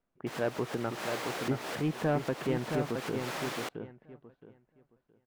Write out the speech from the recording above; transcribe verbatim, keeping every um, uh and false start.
Die drei Busse nach Distrita verkehren vier Busse.